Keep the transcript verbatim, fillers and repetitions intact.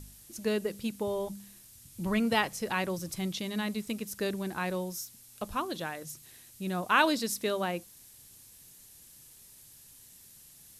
It's good that people bring that to Idol's attention, and I do think it's good when idols apologize. You know, I always just feel like